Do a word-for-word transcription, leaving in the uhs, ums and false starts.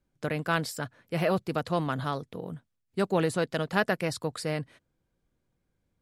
Torin kanssa ja he ottivat homman haltuun. Joku oli soittanut hätäkeskukseen